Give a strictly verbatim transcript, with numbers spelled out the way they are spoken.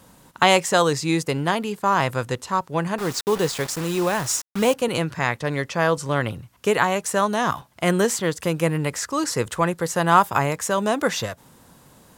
I X L is used in ninety-five of the top one hundred school districts in the U S Make an impact on your child's learning. Get I X L now, and listeners can get an exclusive twenty percent off I X L membership.